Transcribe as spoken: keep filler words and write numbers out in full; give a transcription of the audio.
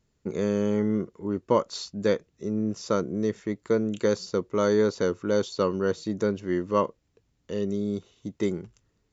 am reports that insignificant gas supplies have left some residents without any heating